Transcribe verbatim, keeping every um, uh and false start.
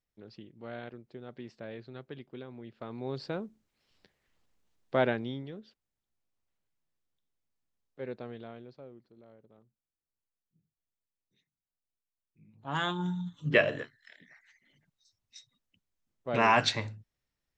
No, sí, voy a darte una pista. Es una película muy famosa para niños, pero también la ven los adultos, la verdad. Ah, ya, ya. ¿Cuál La es? H.